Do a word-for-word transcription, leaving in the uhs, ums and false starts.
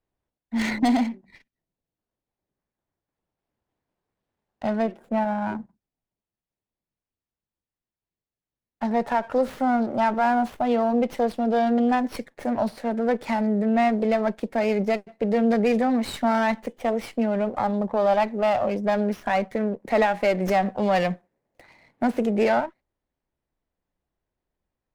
Evet ya. Evet haklısın. Ya ben aslında yoğun bir çalışma döneminden çıktım. O sırada da kendime bile vakit ayıracak bir durumda değildim ama şu an artık çalışmıyorum anlık olarak ve o yüzden müsaitim. Telafi edeceğim umarım. Nasıl gidiyor?